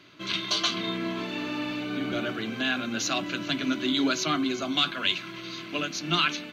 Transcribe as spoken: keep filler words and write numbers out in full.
You've got every man in this outfit thinking that the U S Army is a mockery. Well, it's not.